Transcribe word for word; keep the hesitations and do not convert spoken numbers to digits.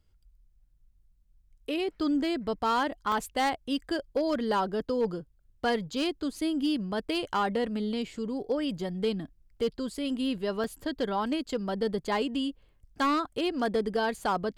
एह् तुं'दे बपार आस्तै इक होर लागत होग, पर जे तुसें गी मते आर्डर मिलने शुरू होई जंदे न ते तुसें गी व्यवस्थत रौह्‌ने च मदद चाहिदी, तां एह् मददगार साबत